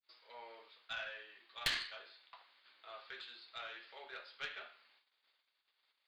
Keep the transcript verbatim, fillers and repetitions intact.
of a glass case uh, features a fold-out speaker